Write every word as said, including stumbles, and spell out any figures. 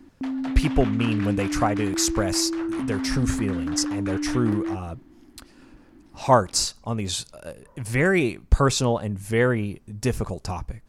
people mean when they try to express their true feelings and their true uh, hearts on these uh, very personal and very difficult topics.